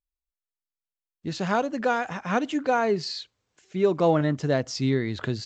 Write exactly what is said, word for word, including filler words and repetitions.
Yeah, so how did the guy h how did you guys feel going into that series? 'Cause